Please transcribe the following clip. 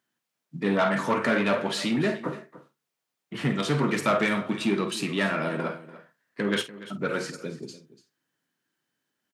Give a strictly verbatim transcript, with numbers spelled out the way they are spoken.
de la mejor calidad posible. Y no sé por qué estaba pegando un cuchillo de obsidiana, la verdad. Creo que es bastante resistente.